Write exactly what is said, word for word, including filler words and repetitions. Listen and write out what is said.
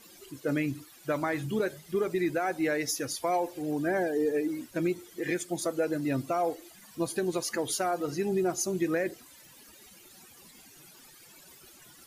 que também dá mais dura, durabilidade a esse asfalto, né? E, e também responsabilidade ambiental. Nós temos as calçadas, iluminação de L E D.